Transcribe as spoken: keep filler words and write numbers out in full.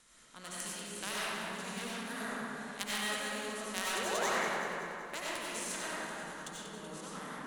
on the seat beside him was a young girl, and as he looked back to her, Becky started to his arm.